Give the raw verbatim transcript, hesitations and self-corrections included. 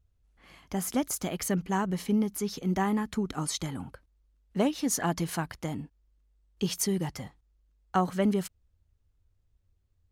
Das letzte Exemplar befindet sich in deiner Tut-Ausstellung. Welches Artefakt denn? Ich zögerte. Auch wenn wir